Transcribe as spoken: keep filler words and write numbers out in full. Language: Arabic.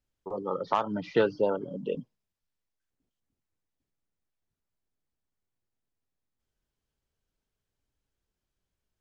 ولا الأسعار ماشية ازاي ولا إيه الدنيا؟